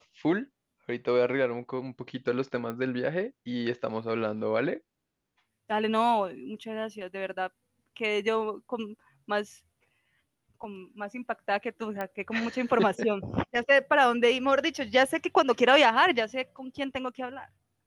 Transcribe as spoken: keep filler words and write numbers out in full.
full. Ahorita voy a arreglar un, co- un poquito los temas del viaje y estamos hablando, ¿vale? Dale, no, muchas gracias, de verdad. Que yo con más, con más impactada que tú, o sea, que con mucha información. Ya sé para dónde ir, mejor dicho, ya sé que cuando quiero viajar, ya sé con quién tengo que hablar.